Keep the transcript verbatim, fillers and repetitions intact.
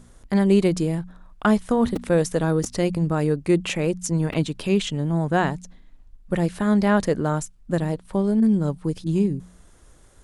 Annalita, dear, I thought at first that I was taken by your good traits and your education and all that, but I found out at last that I had fallen in love with you.